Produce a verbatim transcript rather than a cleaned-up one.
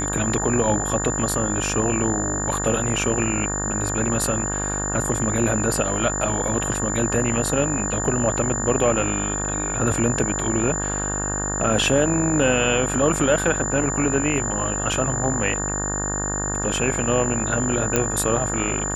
الكلام ده كله، او بخطط مثلا للشغل وبختار انهي شغل بالنسبه لي، مثلا هدخل في مجال الهندسه او لا، او او ادخل في مجال تاني مثلا. ده كله معتمد برضو على ال- الهدف اللي انت بتقوله ده. عشان آه، في الاول في الاخر احنا بنعمل كل ده ليه؟ ما هو عشانهم هم يعني. فشايف ان هو من اهم الاهداف بصراحه في ال-